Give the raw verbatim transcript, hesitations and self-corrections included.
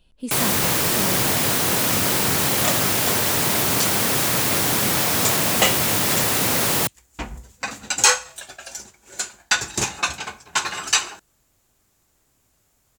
He sat up.